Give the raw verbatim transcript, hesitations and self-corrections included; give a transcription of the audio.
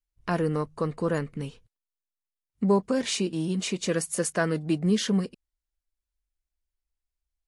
а ринок конкурентний. Бо перші і інші через це стануть біднішими